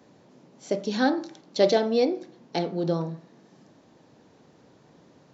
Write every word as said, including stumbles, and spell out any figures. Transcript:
Sekihan Jajangmyeon and Udon